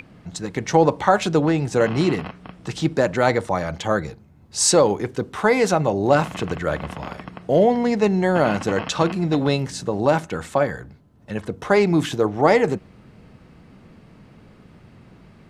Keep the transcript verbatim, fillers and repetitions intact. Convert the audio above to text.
to then control the parts of the wings that are needed to keep that dragonfly on target. So if the prey is on the left of the dragonfly, only the neurons that are tugging the wings to the left are fired. And if the prey moves to the right of the